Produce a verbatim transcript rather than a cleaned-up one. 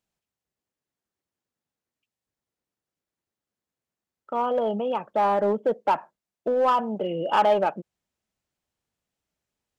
ก็เลยไม่อยากจะรู้สึกแบบอ้วน หรืออะไรแบบ